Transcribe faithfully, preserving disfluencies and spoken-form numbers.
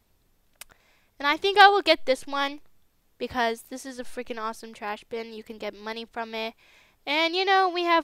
And I think I will get this one because this is a freaking awesome trash bin. You can get money from it. And you know, we have